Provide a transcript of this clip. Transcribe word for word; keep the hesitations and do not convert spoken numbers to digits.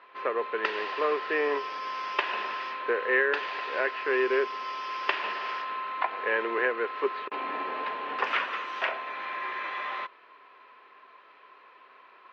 Start opening and closing the air actuated, and we have a foot.